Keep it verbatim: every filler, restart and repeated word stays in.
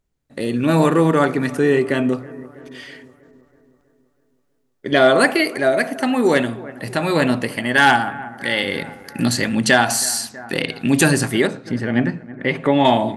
El nuevo rubro al que me estoy dedicando. La verdad que, la verdad que está muy bueno. Está muy bueno. Te genera, eh, no sé, muchas, eh, muchos desafíos, sinceramente. Es como